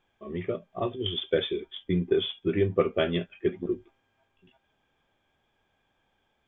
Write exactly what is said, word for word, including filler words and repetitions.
Altres espècies extintes podrien pertànyer a aquest grup.